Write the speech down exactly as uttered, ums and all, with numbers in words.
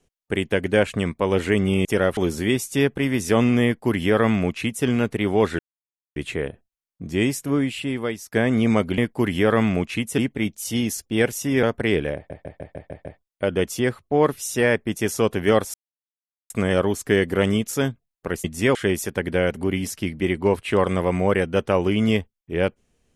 При тогдашнем положении тирафл-известия, привезенные курьером, мучительно тревожили. Действующие войска не могли курьером мучителей прийти из Персии апреля. А до тех пор вся пятисотверстная русская граница, просидевшаяся тогда от Гурийских берегов Черного моря до Толыни и от